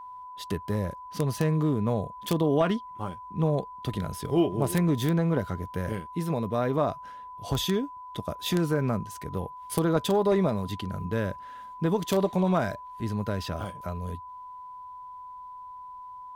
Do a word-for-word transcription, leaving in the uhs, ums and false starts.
してて、その遷宮のちょうど終わりの時なんですよ、はい、まあ、遷宮じゅうねんぐらいかけて、ええ、出雲の場合は補修とか修繕なんですけど、それがちょうど今の時期なんで、で僕ちょうどこの前出雲大社、はい、あの